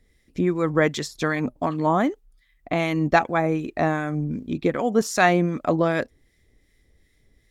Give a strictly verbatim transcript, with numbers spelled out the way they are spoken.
you were registering online. And that way um, you get all the same alerts